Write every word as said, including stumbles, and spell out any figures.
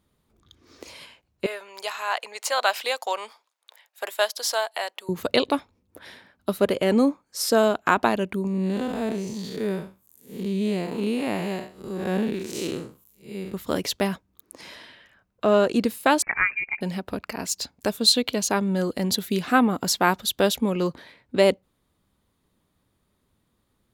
Øhm, jeg har inviteret dig af flere grunde. For det første så er du forælder, og for det andet så arbejder du på Frederiksberg. Og i det første den her podcast, der forsøgte jeg sammen med Anne-Sophie Hammer at svare på spørgsmålet, hvad